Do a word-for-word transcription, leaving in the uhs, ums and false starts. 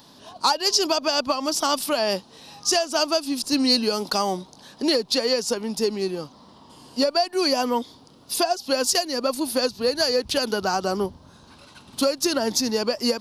Addition papa papa san frɛ. Say san fifty million count. Na etwa seventy million. Ye bedu ya no. First place, ye be fu first place, na ye three hundred ada no. twenty nineteen ye be